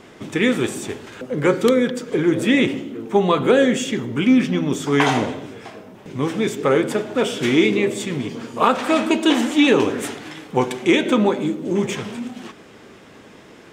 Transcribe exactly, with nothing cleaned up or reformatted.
Трезвости готовит людей, помогающих ближнему своему. Нужно исправить отношения в семье. А как это сделать? Вот этому и учат.